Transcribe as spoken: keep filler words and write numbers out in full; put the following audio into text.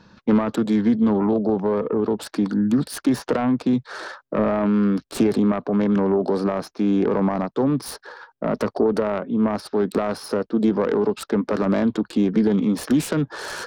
Ima tudi vidno vlogo v Evropski ljudski stranki, um, kjer ima pomembno vlogo zlasti Romana Tomc, uh, tako da ima svoj glas tudi v Evropskem parlamentu, ki je viden in slišen.